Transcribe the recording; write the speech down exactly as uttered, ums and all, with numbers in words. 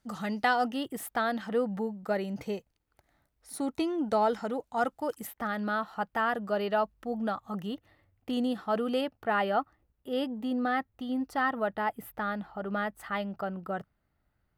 घन्टाअघि स्थानहरू book गरिन्थे, shooting दलहरू अर्को स्थानमा हतार गरेर पुग्नअघि तिनीहरूले प्रायः एक दिनमा तिन चारवटा स्थानहरूमा छायाङ्कन गर्थे।